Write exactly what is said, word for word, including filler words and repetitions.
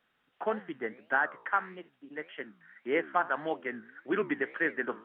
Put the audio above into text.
confident that come next election, yes, Father Morgan will be the president of